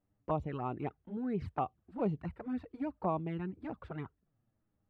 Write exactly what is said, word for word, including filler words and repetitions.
Pasilaan ja muista, voisit ehkä myös jakaa meidän jakson ja